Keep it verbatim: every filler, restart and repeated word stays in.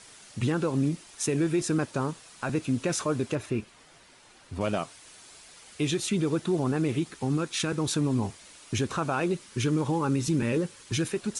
Bien dormi, s'est levé ce matin, avec une casserole de café. Voilà. Et je suis de retour en Amérique en mode chat en ce moment. Je travaille, je me rends à mes emails, je fais toutes